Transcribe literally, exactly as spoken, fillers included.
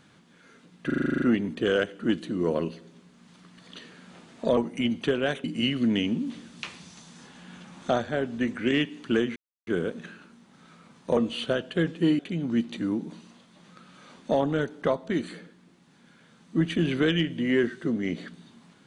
to interact with you all. Our interact evening, I had the great pleasure on Saturday talking with you on a topic which is very dear to me.